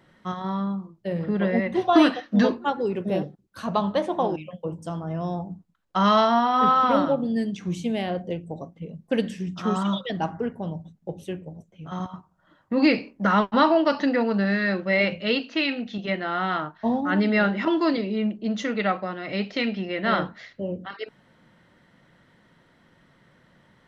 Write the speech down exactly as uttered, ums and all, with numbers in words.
아, 네. 막 그래. 오토바이 그, 같은 거 누, 타고 이렇게 어, 가방 뺏어가고 어. 이런 거 있잖아요. 네, 그런 아, 거는 조심해야 될 것 같아요. 그래도 조, 아, 조심하면 나쁠 건 없, 없을 것 같아요. 아. 여기 남아공 같은 경우는 왜 에이티엠 기계나 어, 아니면 현금 인- 인출기라고 하는 에이티엠 네, 기계나 네.